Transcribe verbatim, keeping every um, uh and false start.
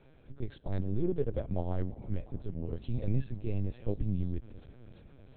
explain a little bit about my methods of working, and this again is helping you with